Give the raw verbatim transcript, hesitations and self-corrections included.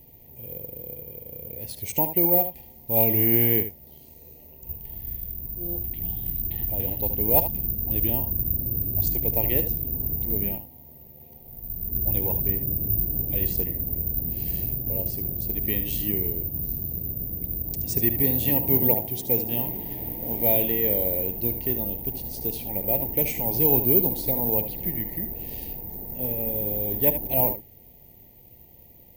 Euh, Est-ce que je tente le warp? Allez. Allez, on tente le warp. On est bien. On se fait pas target. Tout va bien. On est warpé. Allez, salut. Voilà, c'est bon. C'est des P N J... Euh... C'est des P N J un peu glands. Tout se passe bien. On va aller euh, docker dans notre petite station là-bas. Donc là, je suis en zéro deux. Donc c'est un endroit qui pue du cul. Euh, y a... Alors...